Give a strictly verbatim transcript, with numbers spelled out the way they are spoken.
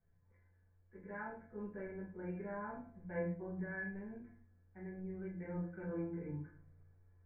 The grounds contain a playground, a baseball diamond, and a newly built curling rink.